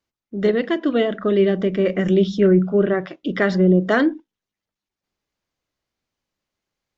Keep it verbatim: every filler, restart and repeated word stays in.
Debekatu beharko lirateke erlijio ikurrak ikasgeletan?